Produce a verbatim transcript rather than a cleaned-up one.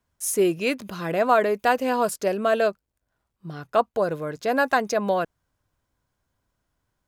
सेगीत भाडें वाडयतात हे हॉस्टेल मालक. म्हाका परवडचें ना तांचें मोल.